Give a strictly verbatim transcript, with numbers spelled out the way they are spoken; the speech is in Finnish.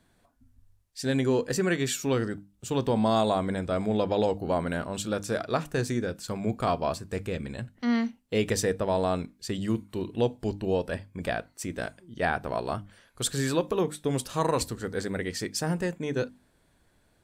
Silleen niin kuin, esimerkiksi sulla, sulla tuo maalaaminen tai mulla valokuvaaminen on sillä, että se lähtee siitä, että se on mukavaa se tekeminen. Mm. Eikä se tavallaan se juttu, lopputuote, mikä siitä jää tavallaan. Koska siis loppujen lopuksi tuommoiset harrastukset esimerkiksi, sähän teet niitä